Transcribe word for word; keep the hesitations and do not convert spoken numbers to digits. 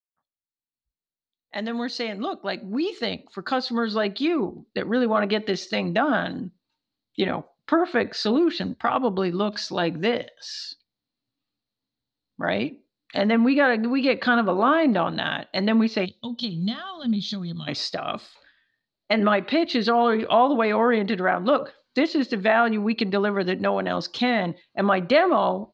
And then we're saying, look, like we think for customers like you that really want to get this thing done, you know, perfect solution probably looks like this, right? And then we gotta, we get kind of aligned on that. And then we say, okay, now let me show you my stuff. And my pitch is all, all the way oriented around, look, this is the value we can deliver that no one else can. And my demo